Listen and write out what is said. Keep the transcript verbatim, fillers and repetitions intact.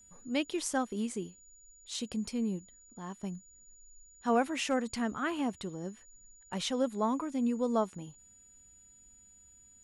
Make yourself easy, she continued, laughing. However short a time I have to live, I shall live longer than you will love me.